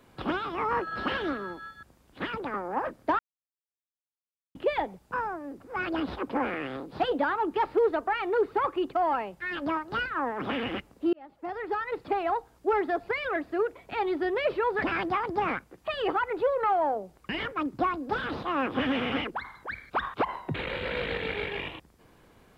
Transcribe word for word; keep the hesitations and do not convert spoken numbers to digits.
Kid. Oh, what a surprise. Hey, Donald, guess who's a brand new Soaky toy? I don't know. He has feathers on his tail, wears a sailor suit, and his initials are... Da, da, da. Hey, how did you know? I'm a good guesser.